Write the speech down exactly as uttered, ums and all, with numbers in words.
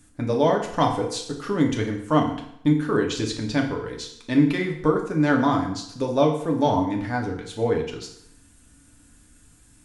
and the large profits accruing to him from it encouraged his contemporaries, and gave birth in their minds to the love for long and hazardous voyages.